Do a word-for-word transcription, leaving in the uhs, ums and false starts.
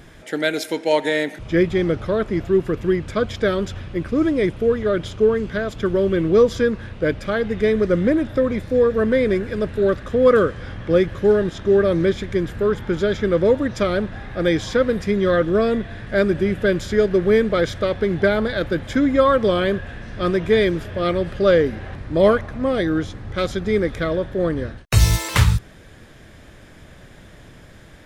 Tremendous football game. J J McCarthy threw for three touchdowns, including a four-yard scoring pass to Roman Wilson that tied the game with a minute thirty-four remaining in the fourth quarter. Blake Corum scored on Michigan's first possession of overtime on a seventeen-yard run, and the defense sealed the win by stopping Bama at the two-yard line on the game's final play. Mark Myers, Pasadena, California.